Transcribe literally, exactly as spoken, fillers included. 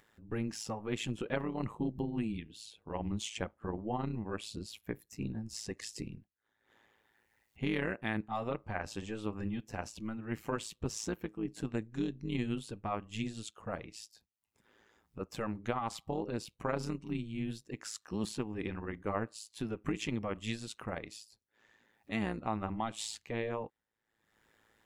brings salvation to everyone who believes. Romans chapter one, verses fifteen and sixteen. Here and other passages of the New Testament refer specifically to the good news about Jesus Christ. The term gospel is presently used exclusively in regards to the preaching about Jesus Christ, and on a much scale